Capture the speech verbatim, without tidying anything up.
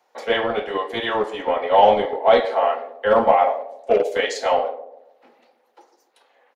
Today we're going to do a video review on the all-new Icon Air Model full face helmet.